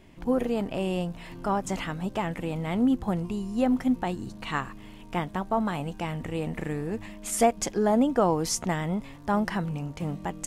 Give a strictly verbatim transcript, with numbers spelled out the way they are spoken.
ผู้เรียนเองก็จะทำให้การเรียนนั้นมีผลดีเยี่ยมขึ้นไปอีกค่ะการตั้งเป้าหมายในการเรียนหรือ set learning goals นั้นต้องคำนึงถึงปัจ